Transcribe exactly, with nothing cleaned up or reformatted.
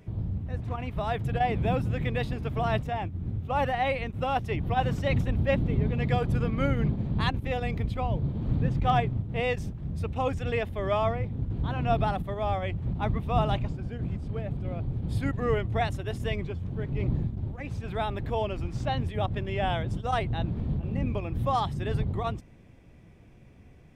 It's twenty-five today. Those are the conditions to fly a ten. Fly the eight in thirty, fly the six in fifty. You're going to go to the moon and feel in control. This kite is supposedly a Ferrari. I don't know about a Ferrari. I prefer like a Suzuki Swift or a Subaru Impreza. This thing just freaking races around the corners and sends you up in the air. It's light and, and nimble and fast. It isn't grunty.